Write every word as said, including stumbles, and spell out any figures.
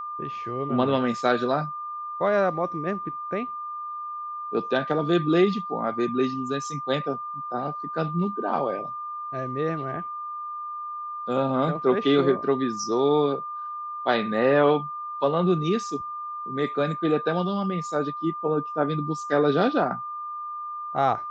Fechou, meu Manda amigo. Uma mensagem lá. Qual é a moto mesmo que tu tem? Eu tenho aquela V-Blade, pô. A V-Blade duzentos e cinquenta. Tá ficando no grau ela. É mesmo, é? Aham, uhum, então, troquei fechou. O retrovisor, painel. Falando nisso, o mecânico ele até mandou uma mensagem aqui, falou que tá vindo buscar ela já já. Ah,